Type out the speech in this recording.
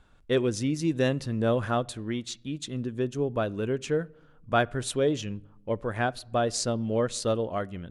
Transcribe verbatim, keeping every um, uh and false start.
It was easy then to know how to reach each individual by literature, by persuasion, or perhaps by some more subtle argument.